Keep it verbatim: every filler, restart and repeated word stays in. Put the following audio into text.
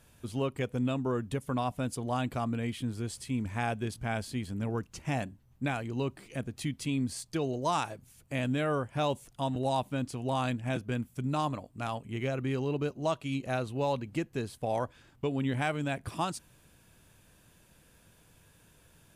Look at the number of different offensive line combinations this team had this past season. There were ten. Now, you look at the two teams still alive, and their health on the offensive line has been phenomenal. Now, you got to be a little bit lucky as well to get this far, but when you're having that constant